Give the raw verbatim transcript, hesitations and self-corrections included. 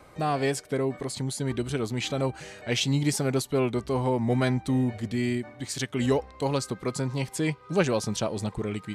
Na věc, kterou prostě musím mít dobře rozmyšlenou a ještě nikdy jsem nedospěl do toho momentu, kdy bych si řekl, jo, tohle stoprocentně chci. Uvažoval jsem třeba o znaku relikví.